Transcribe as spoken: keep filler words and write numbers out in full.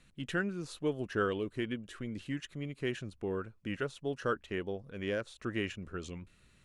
You turn to the swivel chair located between the huge communications board, the adjustable chart table, and the astrogation prism.